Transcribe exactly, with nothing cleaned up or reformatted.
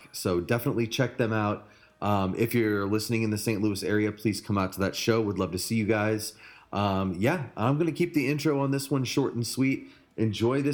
So definitely check them out. Um, if you're listening in the Saint Louis area, please come out to that show. Would love to see you guys. Um, yeah, I'm going to keep the intro on this one short and sweet. Enjoy this.